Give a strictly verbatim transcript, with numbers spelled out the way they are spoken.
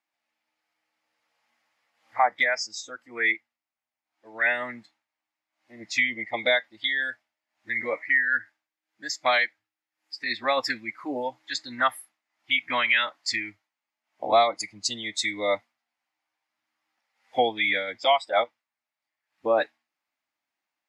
hot gases circulate around in the tube and come back to here, then go up here. This pipe stays relatively cool, just enough heat going out to allow it to continue to uh, pull the uh, exhaust out. But